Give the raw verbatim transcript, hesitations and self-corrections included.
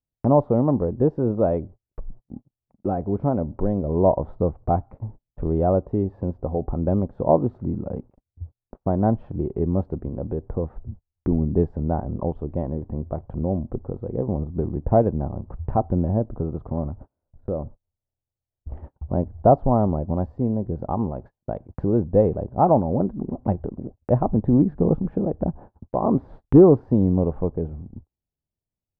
And also remember, this is like, like we're trying to bring a lot of stuff back to reality since the whole pandemic. So obviously, like financially, it must have been a bit tough doing this and that, and also getting everything back to normal, because like everyone's a bit retarded now and tapped in the head because of this corona. So like that's why I'm like, when I see niggas, I'm like, like to this day, like I don't know when, like it happened two weeks ago or some shit like that, but I'm still seeing motherfuckers